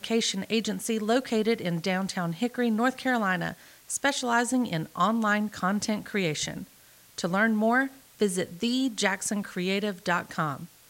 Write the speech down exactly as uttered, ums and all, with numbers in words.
Education agency located in downtown Hickory, North Carolina, specializing in online content creation. To learn more, visit the jackson creative dot com.